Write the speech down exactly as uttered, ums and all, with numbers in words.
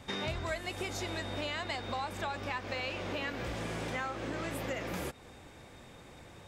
Hey, we're in the kitchen with Pam at Lost Dog Cafe. Pam, now who is this?